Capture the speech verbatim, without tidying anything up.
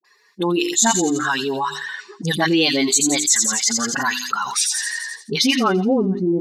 Lui savunhajua, jota lievensi metsämaiseman raikkaus. Ja silloin huomasin,